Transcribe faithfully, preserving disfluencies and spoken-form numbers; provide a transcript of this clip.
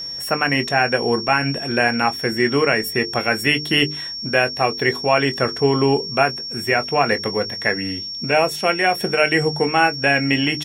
سمه نیټه د اوربند له نافذېدو راهیسې په غزې کې د تاوتریخوالي تر ټولو بد زیاتوالی په ګوته کوي. د استرالیا فدرالي حکومت د ملي